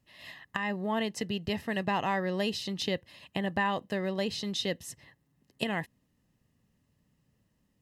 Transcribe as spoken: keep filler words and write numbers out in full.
I wanted to be different about our relationship and about the relationships in our